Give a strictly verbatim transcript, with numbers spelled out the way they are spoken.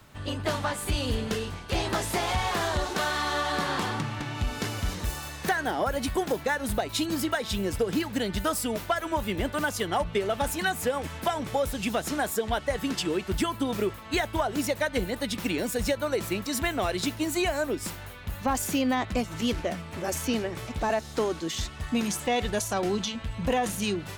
Então vacine quem você ama. Tá na hora de convocar os baixinhos e baixinhas do Rio Grande do Sul para o Movimento Nacional pela Vacinação. Vá a um posto de vacinação até vinte e oito de outubro e atualize a caderneta de crianças e adolescentes menores de quinze anos. Vacina é vida. Vacina é para todos. Ministério da Saúde, Brasil.